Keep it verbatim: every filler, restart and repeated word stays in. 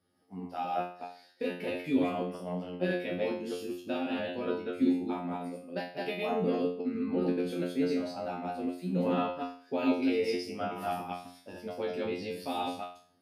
puntata. Perché più Amazon? Perché voglio sfruttare ancora di più Amazon? Beh, perché quando mh, molte persone pensano ad Amazon fino a qualche settimana fa, fino a qualche mese fa,